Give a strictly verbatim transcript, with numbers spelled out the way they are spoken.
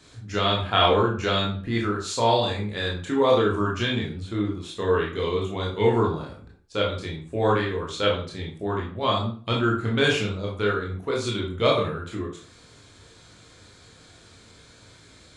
John Howard, John Peter Salling, and two other Virginians who, the story goes, went overland, seventeen forty or seventeen forty-one, under commission of their inquisitive governor to